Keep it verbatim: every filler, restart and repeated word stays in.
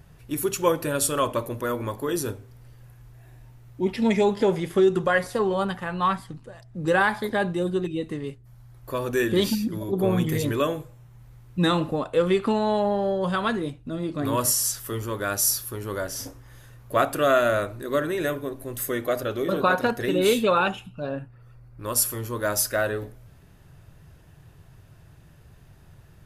E futebol internacional, tu acompanha alguma coisa? O último jogo que eu vi foi o do Barcelona, cara. Nossa, graças a Deus eu liguei a T V. Qual Pensa deles? num O, jogo com o bom de Inter de ver. Milão? Não, com- eu vi com o Real Madrid, não vi com a Inter. Nossa, foi um jogaço, foi um jogaço. Quatro a. Eu agora nem lembro quanto quanto foi, quatro a dois Foi ou quatro quatro a a três três eu acho, cara. Nossa, foi um jogaço, cara. Eu